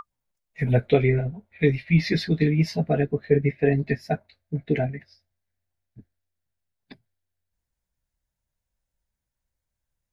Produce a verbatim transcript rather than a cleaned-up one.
En la actualidad, el edificio se utiliza para acoger diferentes actos culturales.